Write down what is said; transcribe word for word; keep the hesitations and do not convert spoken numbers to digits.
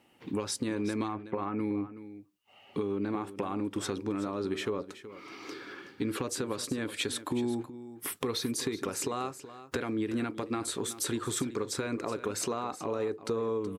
vlastně nemá v plánu, nemá v plánu tu sazbu nadále zvyšovat. Inflace vlastně v Česku v prosinci klesla, teda mírně na patnáct celá osm procenta, ale klesla, ale je to